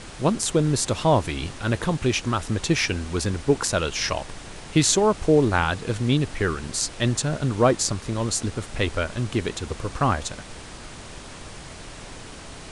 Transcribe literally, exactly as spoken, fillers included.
Once when Mister Harvey, an accomplished mathematician, was in a bookseller's shop, he saw a poor lad of mean appearance enter and write something on a slip of paper and give it to the proprietor.